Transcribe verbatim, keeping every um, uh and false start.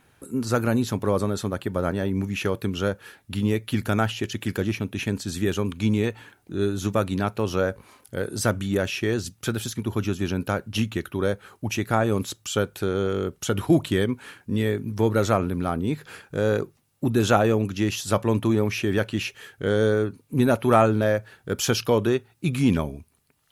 Za granicą prowadzone są takie badania i mówi się o tym, że ginie kilkanaście czy kilkadziesiąt tysięcy zwierząt, ginie z uwagi na to, że zabija się. Przede wszystkim tu chodzi o zwierzęta dzikie, które uciekając przed, przed hukiem niewyobrażalnym dla nich, uderzają gdzieś, zaplątują się w jakieś nienaturalne przeszkody i giną.